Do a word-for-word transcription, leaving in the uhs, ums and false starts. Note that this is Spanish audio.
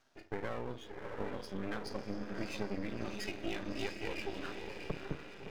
Esperados, las amenazas de un juicio divino exigían días de ayuno.